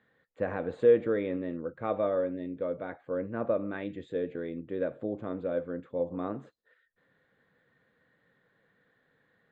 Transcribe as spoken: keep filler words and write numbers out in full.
to have a surgery and then recover and then go back for another major surgery and do that four times over in twelve months.